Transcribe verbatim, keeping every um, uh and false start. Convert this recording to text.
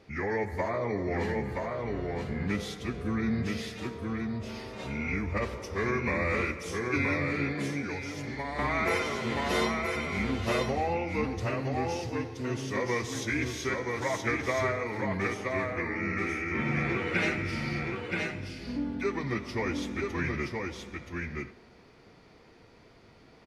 You're a vile one, you're a vile one, Mister Grinch, Mister Grinch. You have termites, termites in your smile. You have all the tender sweetness of a seasick crocodile, Mister Grinch. Given the choice between the choice between the